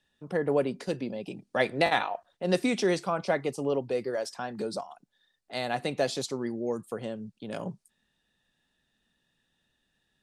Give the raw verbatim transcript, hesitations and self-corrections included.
compared to what he could be making right now. In the future, his contract gets a little bigger as time goes on. And I think that's just a reward for him, you know,